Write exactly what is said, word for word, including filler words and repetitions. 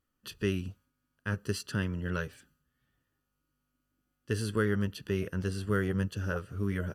to be at this time in your life. This is where you're meant to be, and this is where you're meant to have who you're